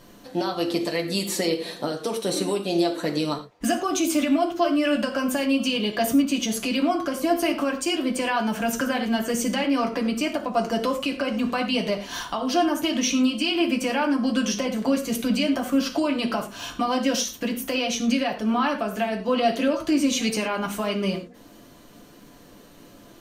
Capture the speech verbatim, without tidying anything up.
Навыки, традиции, то, что сегодня необходимо. Закончить ремонт планируют до конца недели. Косметический ремонт коснется и квартир ветеранов, рассказали на заседании оргкомитета по подготовке ко Дню Победы. А уже на следующей неделе ветераны будут ждать в гости студентов и школьников. Молодежь с предстоящим девятым мая поздравит более трех тысяч ветеранов войны.